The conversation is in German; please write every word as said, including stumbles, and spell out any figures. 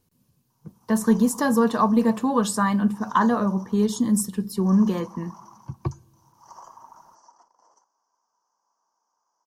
Das Register sollte obligatorisch sein und für alle europäischen Institutionen gelten.